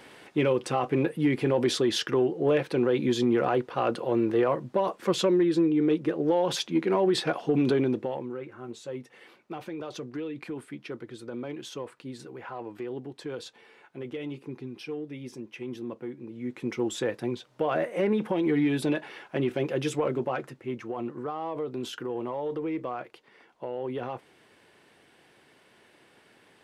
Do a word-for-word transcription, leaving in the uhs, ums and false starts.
you know, tapping. You can obviously scroll left and right using your iPad on there, but for some reason you might get lost. You can always hit home down in the bottom right hand side, and I think that's a really cool feature because of the amount of soft keys that we have available to us. And again, you can control these and change them about in the U control settings, but at any point you're using it and you think, I just want to go back to page one, rather than scrolling all the way back, all you have